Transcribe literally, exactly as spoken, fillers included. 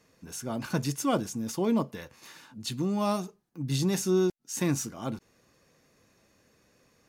ですが、なんか実はですね、そういうのって自分はビジネスセンスがある。